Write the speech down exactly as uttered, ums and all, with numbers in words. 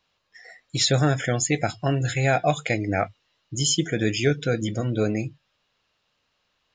Il sera influencé par Andrea Orcagna, disciple de Giotto di Bondone.